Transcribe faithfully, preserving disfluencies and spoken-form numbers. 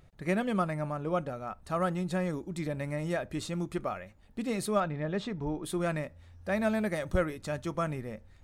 တကယ်တော့မြန်မာနိုင်ငံမှာလိုအပ်တာကထာဝရငြိမ်းချမ်းရေးကိုဥတီတဲ့နိုင်ငံရေးအဖြစ်ရှင်းမှုဖြစ်ပါတယ်ပြည်ထောင်စုအနေနဲ့လက်ရှိဘို့အစိုးရနဲ့တိုင်းနယ်လက်နက်ကိုင်အဖွဲ့တွေအကြားကြိုးပမ်းနေတဲ့